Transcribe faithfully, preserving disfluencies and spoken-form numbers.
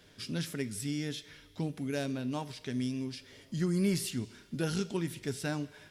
nas freguesias com o programa Novos Caminhos e o início da requalificação